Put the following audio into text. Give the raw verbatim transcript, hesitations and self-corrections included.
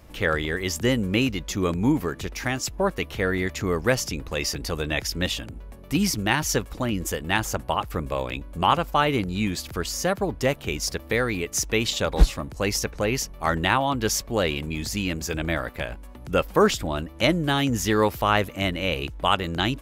Carrier is then mated to a mover to transport the carrier to a resting place until the next mission. These massive planes that NASA bought from Boeing, modified and used for several decades to ferry its space shuttles from place to place, are now on display in museums in America. The first one, N nine oh five N A, bought in nineteen